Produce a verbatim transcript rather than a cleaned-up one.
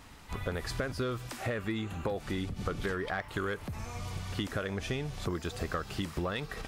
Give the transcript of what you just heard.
an expensive, heavy, bulky, but very accurate key cutting machine. So we just take our key blank